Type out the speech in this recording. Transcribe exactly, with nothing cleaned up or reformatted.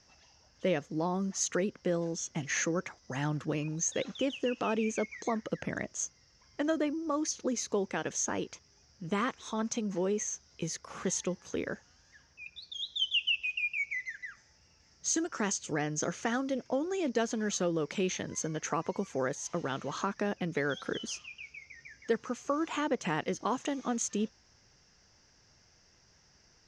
They have long, straight bills and short, round wings that give their bodies a plump appearance. And though they mostly skulk out of sight, that haunting voice is crystal clear. Sumikrast's wrens are found in only a dozen or so locations in the tropical forests around Oaxaca and Veracruz. Their preferred habitat is often on steep